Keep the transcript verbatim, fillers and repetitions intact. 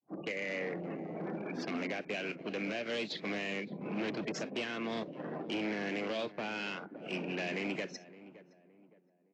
che sono legati al food and beverage. Come noi tutti sappiamo, in, in Europa il, le indicazioni